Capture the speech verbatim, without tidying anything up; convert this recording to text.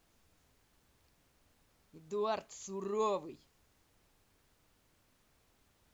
эдуард суровый